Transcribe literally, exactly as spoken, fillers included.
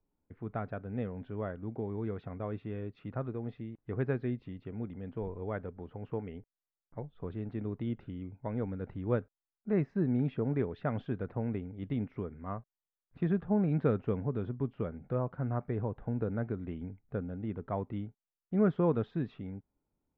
回复大家的内容之外，如果我有想到一些其他的东西，也会在这一集节目里面做额外的补充说明。好，首先进入第一题，网友们的提问：类似民雄柳巷式的通灵一定准吗？其实通灵者准或者是不准，都要看他背后通的那个灵的能力的高低，因为所有的事情